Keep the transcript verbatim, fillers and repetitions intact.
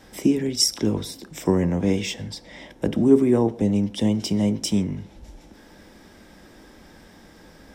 Theatre is closed for renovations, but will reopen in twenty nineteen.